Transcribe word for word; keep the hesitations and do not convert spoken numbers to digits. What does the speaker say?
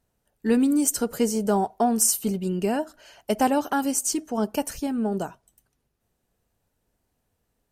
Le ministre-président Hans Filbinger est alors investi pour un quatrième mandat.